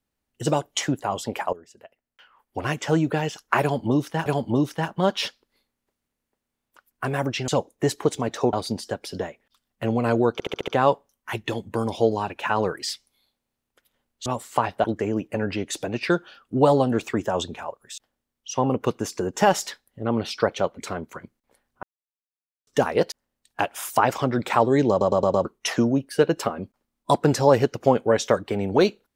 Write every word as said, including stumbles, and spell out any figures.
is about two thousand calories a day. When I tell you guys I don't move that, I don't move that much, I'm averaging. So this puts my total one thousand steps a day. And when I work out, I don't burn a whole lot of calories. It's about five thousand daily energy expenditure, well under three thousand calories. So I'm going to put this to the test, and I'm going to stretch out the time frame. Diet at five hundred calorie level, two weeks at a time, up until I hit the point where I start gaining weight,